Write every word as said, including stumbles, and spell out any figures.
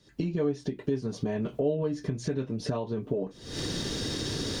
Egoistic businessmen always consider themselves important.